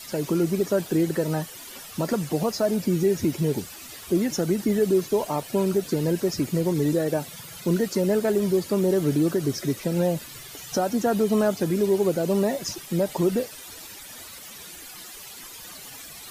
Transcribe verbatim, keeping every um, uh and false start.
Psychology के साथ trade करना है, मतलब बहुत सारी चीज़ें सीखने को। तो ये सभी चीज़ें दोस्तों आपको उनके चैनल पे सीखने को मिल जाएगा। उनके चैनल का लिंक दोस्तों मेरे वीडियो के डिस्क्रिप्शन में है। साथ ही साथ दोस्तों मैं आप सभी लोगों को बता दूं, मैं मैं खुद